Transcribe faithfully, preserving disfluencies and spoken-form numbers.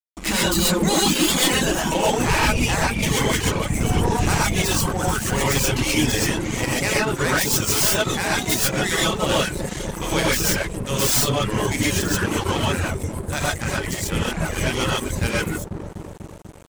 Oh, happy, happy, joy, joy. Happiness, word, voice of healing. And the ranks of the seven happiness of everyone. Wait a second. Those seven more healers are number one happy. Happy, happy, happy, happy, happy.